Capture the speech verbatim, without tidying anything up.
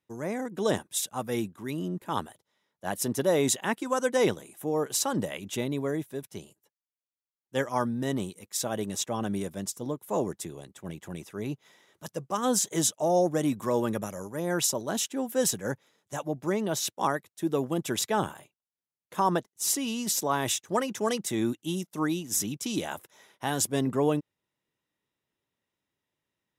Rare glimpse of a green comet. That's in today's AccuWeather Daily for Sunday, January fifteenth. There are many exciting astronomy events to look forward to in twenty twenty-three, but the buzz is already growing about a rare celestial visitor that will bring a spark to the winter sky. Comet C twenty twenty-two E three Z T F has been growing